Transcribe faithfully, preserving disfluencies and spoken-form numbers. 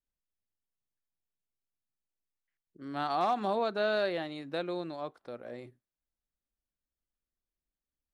ما اه ما هو ده يعني ده لونه اكتر، اي.